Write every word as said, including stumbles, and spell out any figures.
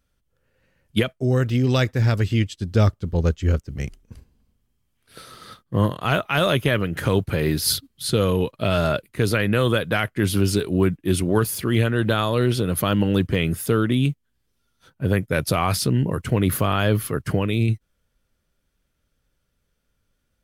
Yep. Or do you like to have a huge deductible that you have to meet? Well, I, I like having co-pays. So, uh, cause I know that doctor's visit would is worth three hundred dollars. And if I'm only paying thirty, I think that's awesome. Or twenty-five or twenty.